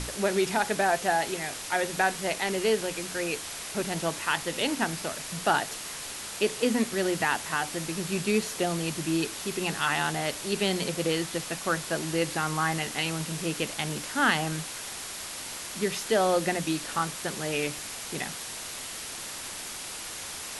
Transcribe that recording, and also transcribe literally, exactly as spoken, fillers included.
when we talk about, uh, you know, I was about to say, and it is like a great potential passive income source, but it isn't really that passive because you do still need to be keeping an eye on it, even if it is just a course that lives online and anyone can take it anytime. You're still going to be constantly, you know,